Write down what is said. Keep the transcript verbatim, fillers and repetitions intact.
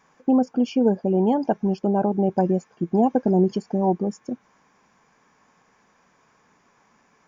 одним из ключевых элементов международной повестки дня в экономической области.